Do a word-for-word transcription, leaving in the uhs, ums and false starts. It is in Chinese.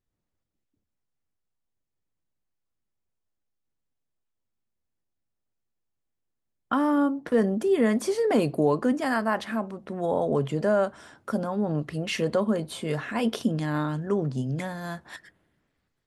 啊，本地人其实美国跟加拿大差不多，我觉得可能我们平时都会去 hiking 啊、露营啊，